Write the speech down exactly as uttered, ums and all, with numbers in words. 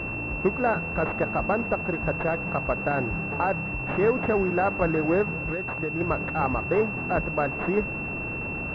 Tukla kaskakaban takrikachak kapatan at sheu chawila palewev rech denima kama be at balsi